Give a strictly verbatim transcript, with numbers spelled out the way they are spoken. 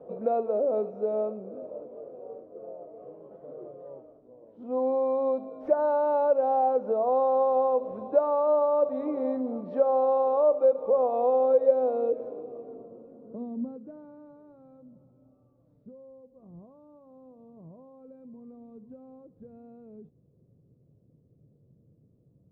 قبل الأذان زودتر از آفتاب اینجا به پایت آمدم صبح‌ها حال مناجاتش